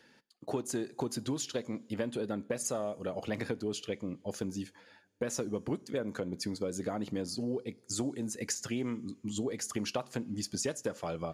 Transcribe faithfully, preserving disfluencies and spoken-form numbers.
kurze, kurze Durststrecken eventuell dann besser oder auch längere Durststrecken offensiv besser überbrückt werden können, beziehungsweise gar nicht mehr so, so ins Extrem, so extrem stattfinden, wie es bis jetzt der Fall war.